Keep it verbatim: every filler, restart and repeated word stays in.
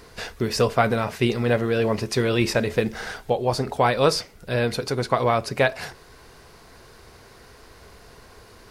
we were still finding our feet, and we never really wanted to release anything what wasn't quite us. Um, so it took us quite a while to get